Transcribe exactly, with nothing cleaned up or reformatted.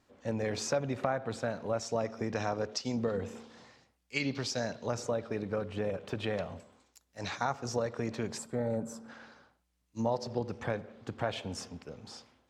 and they're seventy-five percent less likely to have a teen birth, eighty percent less likely to go jail, to jail, and half as likely to experience multiple dep- depression symptoms.